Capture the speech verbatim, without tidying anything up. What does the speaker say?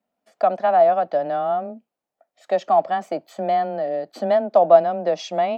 comme travailleur autonome, ce que je comprends, c'est que tu mènes, tu mènes ton bonhomme de chemin,